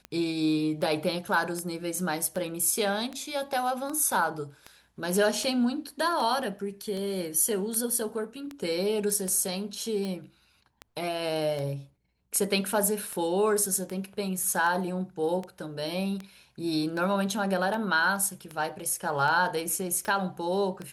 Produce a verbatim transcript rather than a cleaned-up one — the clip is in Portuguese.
E daí tem, é claro, os níveis mais para iniciante e até o avançado. Mas eu achei muito da hora, porque você usa o seu corpo inteiro, você sente é, que você tem que fazer força, você tem que pensar ali um pouco também. E normalmente é uma galera massa que vai pra escalada, aí você escala um pouco,